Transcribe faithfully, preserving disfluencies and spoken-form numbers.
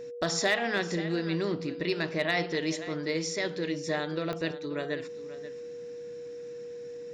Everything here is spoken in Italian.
Passarono altri due minuti prima che Wright rispondesse autorizzando l'apertura del fuoco.